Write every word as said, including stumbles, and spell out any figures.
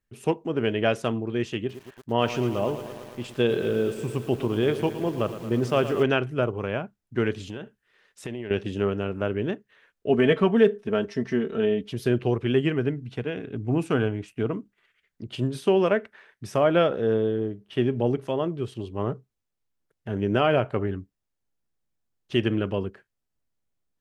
Sokmadı beni. Gel sen burada işe gir. Maaşını da al. İşte e, susup otur diye sokmadılar. Beni sadece önerdiler buraya yöneticine. Senin yöneticine önerdiler beni. O beni kabul etti. Ben çünkü e, kimsenin torpille girmedim. Bir kere bunu söylemek istiyorum. İkincisi olarak biz hala e, kedi balık falan diyorsunuz bana. Yani ne alaka benim kedimle balık?